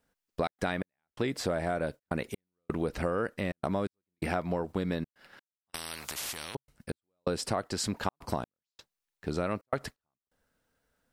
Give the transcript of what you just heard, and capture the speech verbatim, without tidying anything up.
Black Diamond athlete, so I had a kind of inroad with her, and I'm always looking to have more women on the show, as well as talk to some comp climbers, because I don't talk to